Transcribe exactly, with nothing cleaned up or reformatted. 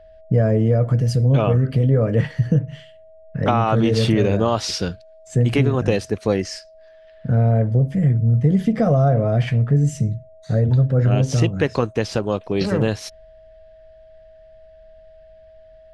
E aí acontece alguma Ah, coisa que ele olha. Aí ele não ah, poderia mentira. trabalhar. Nossa. E o que que Sempre. acontece depois? Ah, boa pergunta. Ele fica lá, eu acho, uma coisa assim. Aí ele não pode Ah, voltar sempre mais. acontece alguma coisa, né?